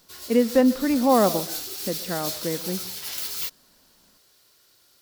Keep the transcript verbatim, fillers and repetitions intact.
"It has been pretty horrible," said Charles gravely.